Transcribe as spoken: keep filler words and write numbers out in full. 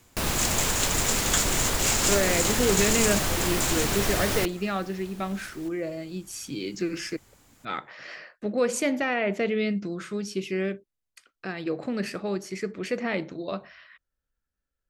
对，就是我觉得那个很有意思，就是而且一定要就是一帮熟人一起就是啊。不过现在在这边读书，其实呃有空的时候其实不是太多，